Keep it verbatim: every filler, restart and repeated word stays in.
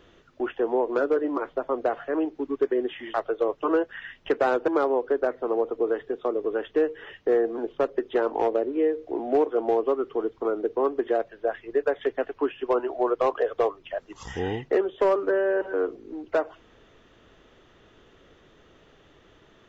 گوشت مرغ نداریم. مصرفم در همین حدود بین شش هفت هزار تن که بعضی مواقع در سنوات گذشته سال گذشته نسبت به جمع آوری مرغ مازاد تولید کنندگان به جهت ذخیره در شرکت پشتیبانی امور دام اقدام می‌کردیم. امسال در